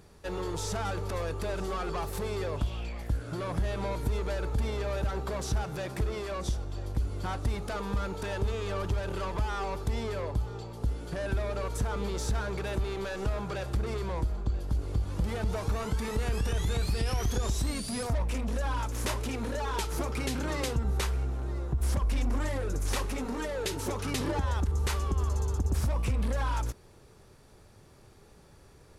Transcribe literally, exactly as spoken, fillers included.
En un salto eterno al vacío, nos hemos divertido, eran cosas de críos. A ti te han mantenido, yo he robado, tío. El oro está en mi sangre, ni me nombres primo. Viendo continentes desde otro sitio. Fucking rap, fucking rap, fucking real. Fucking real, fucking real, fucking rap. Fucking rap.